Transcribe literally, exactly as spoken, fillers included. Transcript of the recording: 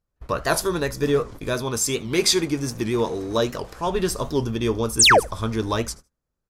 But that's for my next video. If you guys want to see it, make sure to give this video a like. I'll probably just upload the video once this hits one hundred likes.